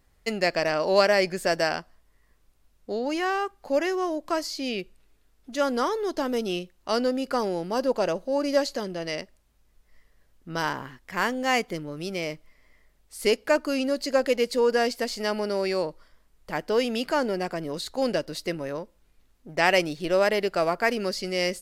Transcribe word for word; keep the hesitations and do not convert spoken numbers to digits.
変だからお笑い草だ。おや、これはおかしい。じゃあ何のためにあのみかんを窓から放り出したんだね。まあ考えてもみね。せっかく命がけで頂戴した品物をよ、たとえみかんの中に押し込んだとしてもよ、誰に拾われるか分かりもしねえ